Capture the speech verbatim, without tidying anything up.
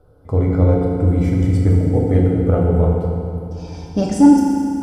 kolika let tu výši příspěvku opět upravovat. Jak jsem